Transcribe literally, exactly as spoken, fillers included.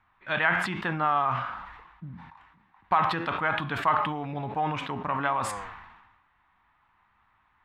реакциите на партията, която де-факто монополно ще управлява